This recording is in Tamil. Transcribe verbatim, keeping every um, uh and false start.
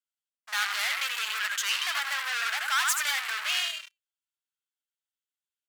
நாங்க நேத்து எங்களோட ட்ரெயின்ல வந்தவங்களோட காட்ச் விளையாண்டோமே.